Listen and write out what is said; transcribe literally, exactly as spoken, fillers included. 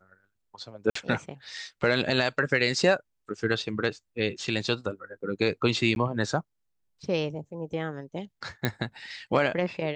¿verdad? Lastimosamente, Y pero, sí. pero en, en la de preferencia prefiero siempre eh, silencio total, ¿verdad? Creo que coincidimos en esa. Sí, definitivamente. Bueno, Prefiero.